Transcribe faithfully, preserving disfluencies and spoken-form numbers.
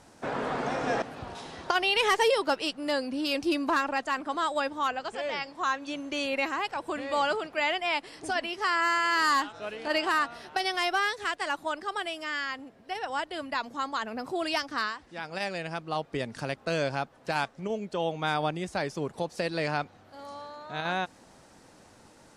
ตอนนี้นะคะก็อยู่กับอีกหนึ่งทีมทีมบางระจันเขามาอวยพรแล้วก็แสดงความยินดีนะคะให้กับคุณโบและคุณเกรซนั่นเองสวัสดีค่ะสวัสดีค่ะเป็นยังไงบ้างคะแต่ละคนเข้ามาในงานได้แบบว่าดื่มด่ำความหวานของทั้งคู่หรือยังคะอย่างแรกเลยนะครับเราเปลี่ยนคาแรคเตอร์ครับจากนุ่งโจงมาวันนี้ใส่สูทครบเซตเลยครับ